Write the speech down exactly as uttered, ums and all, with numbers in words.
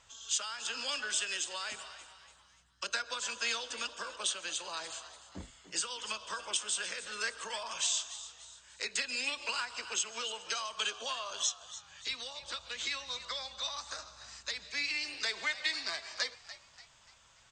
signs and wonders in his life, but that wasn't the ultimate purpose of his life. His ultimate purpose was to head to that cross. It didn't look like it was the will of God, but it was. He walked up the hill of Golgotha. They beat him, they whipped him, they